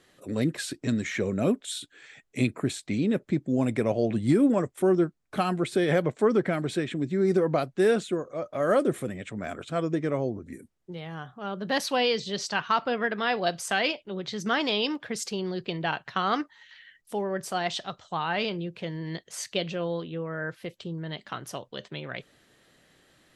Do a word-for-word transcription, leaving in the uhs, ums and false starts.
links in the show notes. And Christine, if people want to get a hold of you, want to further conversation, have a further conversation with you, either about this or, or other financial matters, how do they get a hold of you? Yeah, well, the best way is just to hop over to my website, which is my name, christine luken dot com forward slash apply, and you can schedule your fifteen minute consult with me right